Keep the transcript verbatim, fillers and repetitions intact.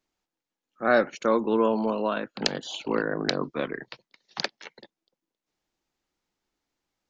I have struggled all my life, and I swear I'm no better.